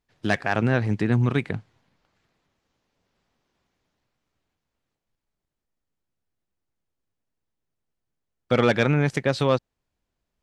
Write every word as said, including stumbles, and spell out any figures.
La carne de Argentina es muy rica. Pero la carne en este caso va,